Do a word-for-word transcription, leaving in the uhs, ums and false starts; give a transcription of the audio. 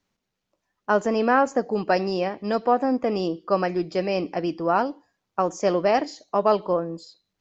Els animals de companyia no poden tenir com allotjament habitual els celoberts o balcons.